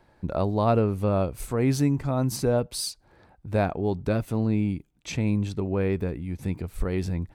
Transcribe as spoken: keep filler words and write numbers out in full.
a lot of uh, phrasing concepts that will definitely change the way that you think of phrasing.